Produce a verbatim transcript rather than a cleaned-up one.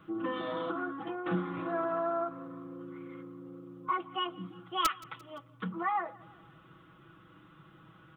Okay, yeah. Whoa.